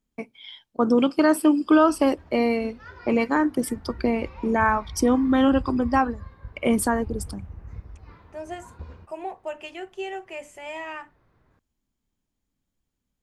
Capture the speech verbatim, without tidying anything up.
Cuando uno quiere hacer un closet eh, elegante, siento que la opción menos recomendable es esa de cristal. Entonces, ¿cómo? Porque yo quiero que sea